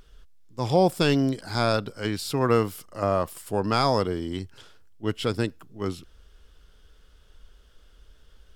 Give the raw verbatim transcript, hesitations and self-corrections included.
The whole thing had a sort of uh, formality, which I think was